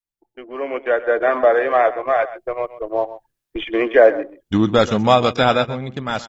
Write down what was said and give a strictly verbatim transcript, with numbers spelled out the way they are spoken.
گفتگو رو مجددا برای مردم عزیز ما شما پیش بینی کردید. درود بر شما. ما البته هدفمون اینه که